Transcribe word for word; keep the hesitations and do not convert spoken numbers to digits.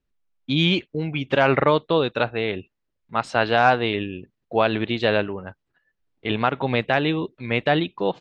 y un vitral roto detrás de él, más allá del cual brilla la luna. El marco metálico, metálico